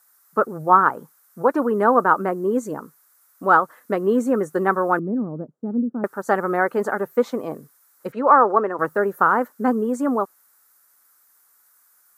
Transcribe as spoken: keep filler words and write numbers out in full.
But why? What do we know about magnesium? Well, magnesium is the number one mineral that seventy-five percent of Americans are deficient in. If you are a woman over thirty-five, magnesium will